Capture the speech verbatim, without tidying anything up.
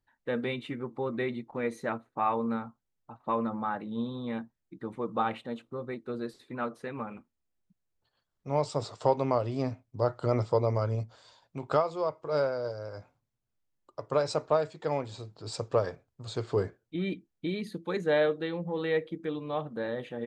Também tive o poder de conhecer a fauna, a fauna marinha, então foi bastante proveitoso esse final de semana. Nossa, essa Falda Marinha, bacana, Falda Marinha. No caso, a praia, a praia, essa praia fica onde, essa, essa praia? Você foi? E isso, pois é, eu dei um rolê aqui pelo Nordeste,